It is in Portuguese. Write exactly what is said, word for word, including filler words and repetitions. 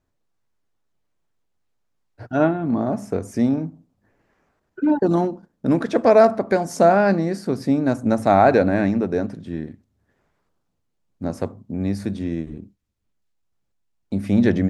Ah, massa, sim. Ah, Eu não, eu nunca tinha parado para pensar nisso, assim, nessa, nessa área, né? Ainda dentro de, nessa, nisso de, enfim, de